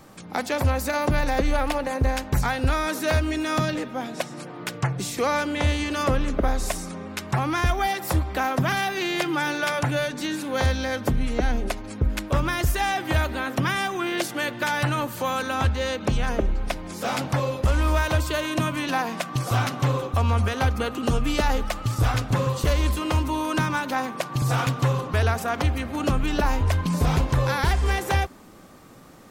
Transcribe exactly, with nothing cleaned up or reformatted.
I trust myself, like you are more than that. I know, say me no only pass. You show me you know only pass. On my way to Calvary, my luggage is well left behind. Oh, my Savior grant my wish, make I no follow day behind. Sanko, Oluwa lo shey you no be lie. Sanko, oh my Bella gbedu no be hype. Sanko, shey you to no boo na my guy. Sanko, Bella sabi people no be lie. Sanko, I hype myself.